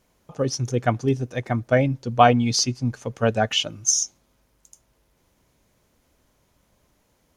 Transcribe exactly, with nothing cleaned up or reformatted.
recently completed a campaign to buy new seating for productions.